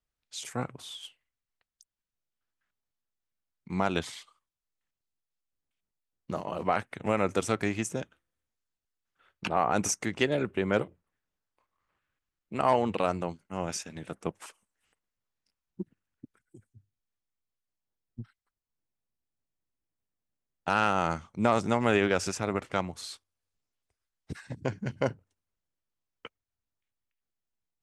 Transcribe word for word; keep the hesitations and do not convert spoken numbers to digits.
Strauss. Mahler. No, Bach. Bueno, el tercero que dijiste. No, antes que quién era el primero. No, un random. No, ese ni lo top. Ah, no, no me digas, es Albert Camus.